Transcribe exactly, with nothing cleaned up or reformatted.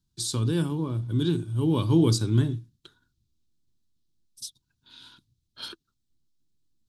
السعودية هو أمير، هو هو سلمان.